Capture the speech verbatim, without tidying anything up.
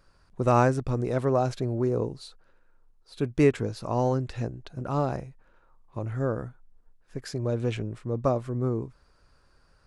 With eyes upon the everlasting wheels stood Beatrice all intent, and I on her, fixing my vision from above remove.